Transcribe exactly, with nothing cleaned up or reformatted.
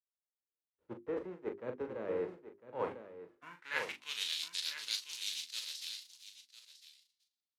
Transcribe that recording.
Su tesis de cátedra es Hoy, un clásico de la literatura jurídica jurídica